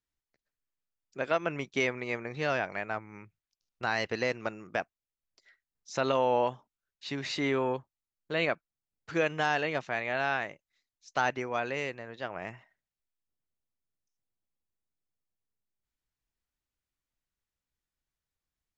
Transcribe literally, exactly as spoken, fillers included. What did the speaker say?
แล้วก็มันมีเกมเกมหนึ่งที่เราอยากแนะนำนายไปเล่นมันแบบสโลชิลๆเล่นกับเพื่อนได้เล่นกับแฟนก็ได้ Stardew Valley เนี่ยรู้จักไหม